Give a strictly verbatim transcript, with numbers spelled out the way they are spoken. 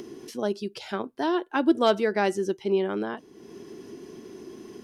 like you count that? I would love your guys' opinion on that.